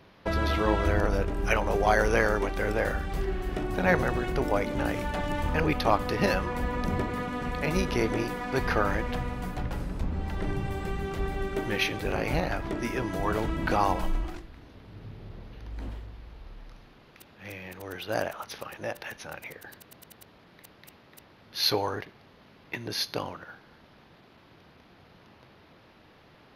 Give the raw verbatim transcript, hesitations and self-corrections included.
That are over there that I don't know why are there, but they're there. Then I remembered the White Knight, and we talked to him, and he gave me the current mission that I have, the Immortal Golem. And where's that at? Let's find that. That's on here. Sword in the Stoner.